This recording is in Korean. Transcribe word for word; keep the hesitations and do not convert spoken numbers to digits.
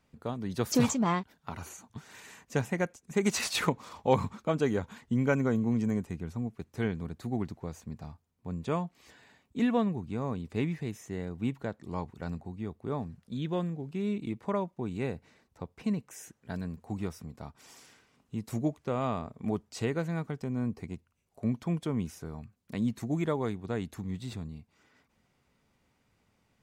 그러니까 너 잊었어. 졸지 마. 알았어. 자, 세가, 세계 최초. 어, 깜짝이야. 인간과 인공지능의 대결 선곡 배틀 노래 두 곡을 듣고 왔습니다. 먼저 일 번 곡이요. 이 베이비페이스의 We've Got Love라는 곡이었고요. 이 번 곡이 이 폴아웃보이의 The Phoenix라는 곡이었습니다. 이 두 곡 다 뭐 제가 생각할 때는 되게 공통점이 있어요. 이 두 곡이라고 하기보다 이 두 뮤지션이